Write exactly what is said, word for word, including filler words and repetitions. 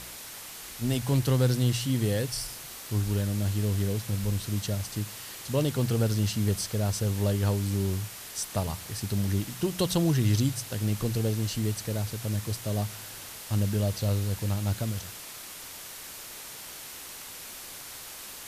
nejkontroverznější věc, to už bude jenom na Hero Heroes, na bonusové části, co byla nejkontroverznější věc, která se v Lighthouseu stala. Jestli to může, to, to, co můžeš říct, tak nejkontroverznější věc, která se tam jako stala a nebyla třeba jako na, na kameře.